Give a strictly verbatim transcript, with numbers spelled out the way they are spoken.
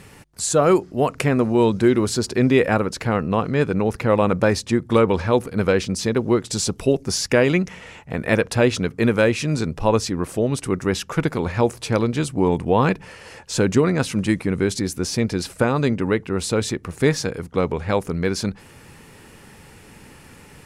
So, what can the world do to assist India out of its current nightmare? The North Carolina-based Duke Global Health Innovation Center works to support the scaling and adaptation of innovations and policy reforms to address critical health challenges worldwide. So, joining us from Duke University is the center's founding director, associate professor of global health and medicine,